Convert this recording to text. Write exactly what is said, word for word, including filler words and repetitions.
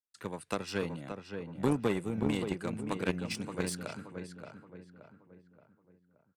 вторжения, был боевым медиком в пограничных войсках.